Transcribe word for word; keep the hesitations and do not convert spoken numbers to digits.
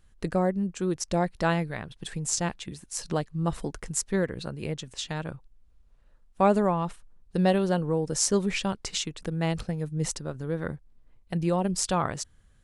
The garden drew its dark diagrams between statues that stood like muffled conspirators on the edge of the shadow. Farther off, the meadows unrolled a silver-shot tissue to the mantling of mist above the river, and the autumn stars